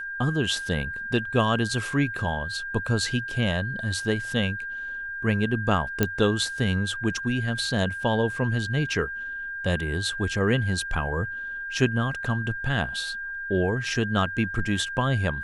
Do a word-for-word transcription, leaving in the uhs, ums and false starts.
Others think that God is a free cause because he can, as they think, bring it about that those things which we have said follow from his nature, that is, which are in his power, should not come to pass, or should not be produced by him.